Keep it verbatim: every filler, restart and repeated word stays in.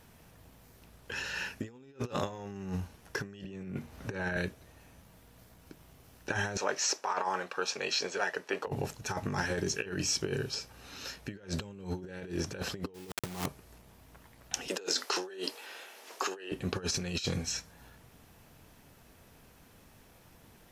The only other um comedian that that has like spot on impersonations that I can think of off the top of my head is Aries Spears. If you guys don't know who that is, definitely go look him up. He does great, great impersonations.